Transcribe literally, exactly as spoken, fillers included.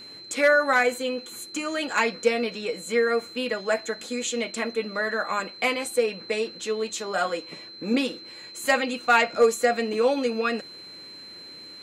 terrorizing, stealing identity at Zero Feet, electrocution, attempted murder on N S A bait, Julie Chialelli. Me, seventy-five oh seven, the only one